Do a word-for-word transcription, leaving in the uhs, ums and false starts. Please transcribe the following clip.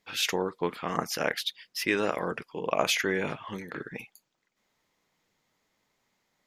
historical context, see the article Austria-Hungary.